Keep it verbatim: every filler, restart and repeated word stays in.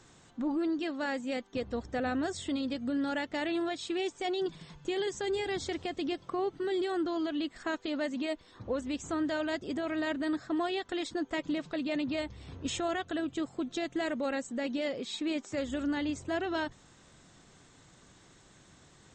bugungi vaziyatga to'xtalamiz. Shuningdek, Gulnora Karimova Shvetsiyaning Telesonera shirkatiga ko'p million dollarlik haq evaziga O'zbekiston davlat idoralaridan himoya qilishni taklif qilganiga ishora qiluvchi hujjatlar borasidagi Shvetsiya jurnalistlari va